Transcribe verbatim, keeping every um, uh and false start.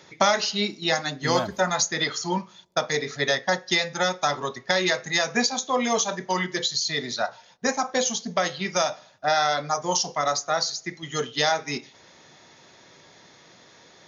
Υπάρχει η αναγκαιότητα ναι. να στηριχθούν τα περιφερειακά κέντρα, τα αγροτικά ιατρεία. Δεν σας το λέω ως αντιπολίτευση ΣΥΡΙΖΑ. Δεν θα πέσω στην παγίδα α, να δώσω παραστάσεις τύπου Γεωργιάδη